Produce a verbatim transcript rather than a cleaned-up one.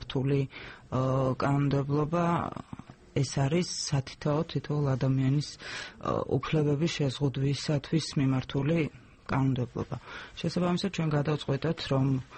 რთული კანონმდებლობა ეს არის სათითაო თითოეულ ადამიანის უფლებების შეზღუდვისათვის მიმართული კანონმდებლობა. შესაბამისად, ჩვენ გადავწყვეტეთ, რომ